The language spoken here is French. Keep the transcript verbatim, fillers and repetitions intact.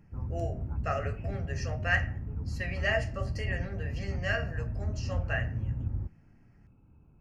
Au par le comte de Champagne, ce village portait le nom de Villeneuve-le-Comte-Champagne.